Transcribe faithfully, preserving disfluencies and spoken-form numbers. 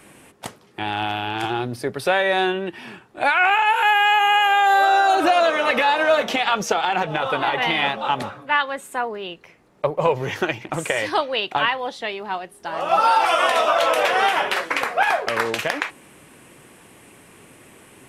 I'm Super Saiyan. Ah! That really good. I really can't. I'm sorry. I have nothing. I can't. I'm... That was so weak. Oh, oh really? Okay. So weak. I'm... I will show you how it's done. Okay.